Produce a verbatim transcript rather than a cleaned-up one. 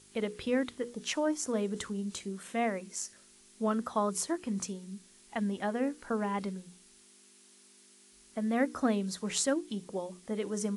It appeared that the choice lay between two fairies, one called Serpentine and the other Paradine, and their claims were so equal that it was impossible